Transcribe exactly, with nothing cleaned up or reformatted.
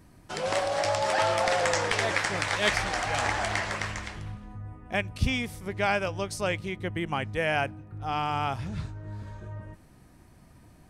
Excellent, excellent job. And Keith, the guy that looks like he could be my dad, uh,